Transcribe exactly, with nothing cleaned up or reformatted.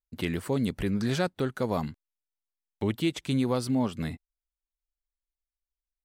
телефоне принадлежат только вам. Утечки невозможны.